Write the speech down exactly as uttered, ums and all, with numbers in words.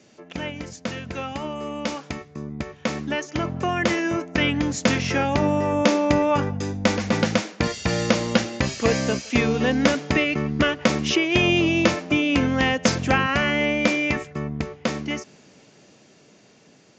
Place to go. Let's look for new things to show. Put the fuel in the big machine. Let's drive. This